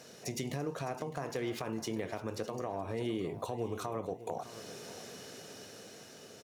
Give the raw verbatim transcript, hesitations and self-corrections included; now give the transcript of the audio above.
จริงๆถ้าลูกค้าต้องการจะรีฟันจริงๆเนี่ยครับมันจะต้องรอให้ข้อมูลมันเข้าระบบก่อน